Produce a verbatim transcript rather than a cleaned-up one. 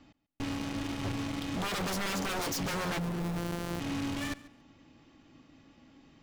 Дура безмозглая, тебе надо.